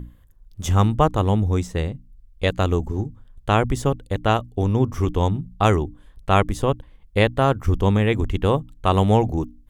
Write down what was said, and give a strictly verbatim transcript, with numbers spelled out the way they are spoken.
ঝাম্পা তালম হৈছে এটা লঘু, তাৰ পিছত এটা অনুধ্ৰুতম আৰু তাৰ পিছত এটা ধ্ৰুতমেৰে গঠিত তালমৰ গোট।